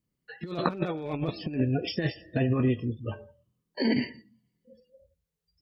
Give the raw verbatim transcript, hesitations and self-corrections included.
yo'la qanday bo'lgan bo'lsa shuni bilishni majburiyatimiz bor.